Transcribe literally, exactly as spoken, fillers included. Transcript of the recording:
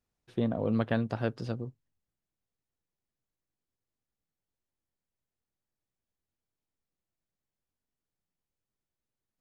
فين أول مكان أنت حابب تسافره؟